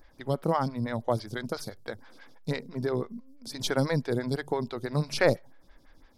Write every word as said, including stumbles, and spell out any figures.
ventiquattro anni, ne ho quasi trentasette e mi devo sinceramente rendere conto che non c'è